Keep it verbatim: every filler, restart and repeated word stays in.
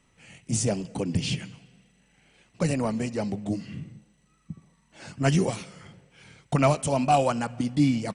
is unconditional. Ngoja niwaambie jambo gumu. Unajua kuna watu ambao wana bidii ya